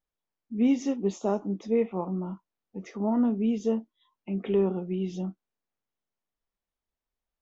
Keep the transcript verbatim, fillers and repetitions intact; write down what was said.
Wieze bestaat in twee vormen: het gewone wieze en kleurenwieze.